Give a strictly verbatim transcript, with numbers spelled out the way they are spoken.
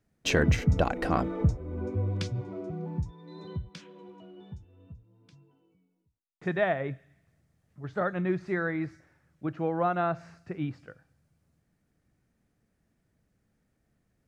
church dot com. Today, we're starting a new series which will run us to Easter.